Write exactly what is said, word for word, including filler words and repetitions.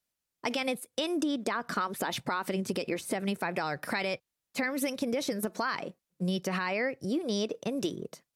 Again, it's Indeed.com slash profiting to get your seventy-five dollars credit. Terms and conditions apply. Need to hire? You need Indeed.